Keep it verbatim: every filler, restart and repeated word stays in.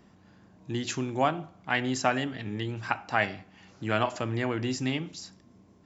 Lee Choon Guan Aini Salim and Lim Hak Tai you are not familiar with these names